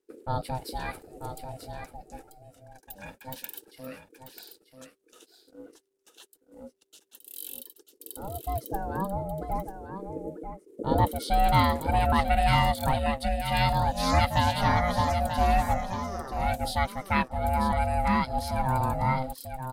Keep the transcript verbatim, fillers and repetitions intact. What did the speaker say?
Ball try to shine, ball try to shine. Pressure, shoot, pressure, shoot. All after seeing uh, any of my videos, my YouTube channel, it's F L Charters on YouTube. So you can search for Captain Leon, any of that, you'll see it all on that.